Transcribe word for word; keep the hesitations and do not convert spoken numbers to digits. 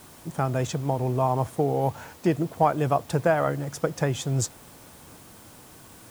Foundation model Llama four didn't quite live up to their own expectations.